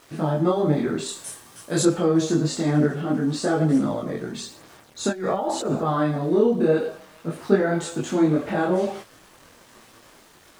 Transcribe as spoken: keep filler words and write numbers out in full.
five millimeters as opposed to the standard one hundred seventy millimeters. So you're also buying a little bit of clearance between the pedal